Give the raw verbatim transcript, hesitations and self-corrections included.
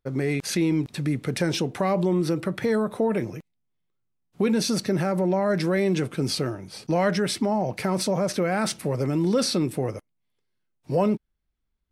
that may seem to be potential problems and prepare accordingly. Witnesses can have a large range of concerns, large or small. Counsel has to ask for them and listen for them. One